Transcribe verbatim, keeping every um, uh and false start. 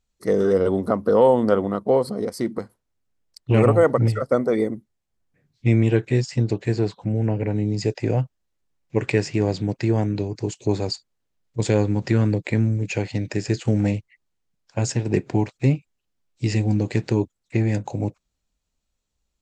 que de algún campeón, de alguna cosa y así, pues. Yo creo que Claro, me parece mi- bastante bien. y mira que siento que eso es como una gran iniciativa, porque así vas motivando dos cosas. O sea, vas motivando que mucha gente se sume a hacer deporte y segundo que todo, que vean como